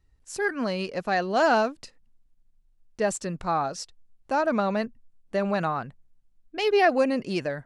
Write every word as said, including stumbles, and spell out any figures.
Certainly, if I loved. Destin paused, thought a moment, then went on. Maybe I wouldn't either.